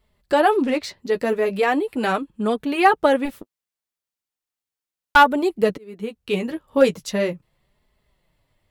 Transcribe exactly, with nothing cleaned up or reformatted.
करम वृक्ष, जकर वैज्ञानिक नाम नोक्लिया परवीफोरा अछि, पाबनिक गतिविधिक केन्द्र होइत छै।